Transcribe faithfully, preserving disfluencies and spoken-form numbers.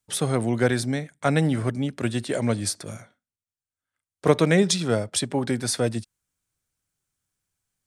obsahuje vulgarismy a není vhodný pro děti a mladistvé. Proto nejdříve připoutejte své děti